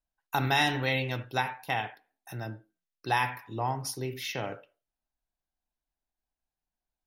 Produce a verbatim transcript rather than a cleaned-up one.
A man wearing a black cap and a black long sleeved shirt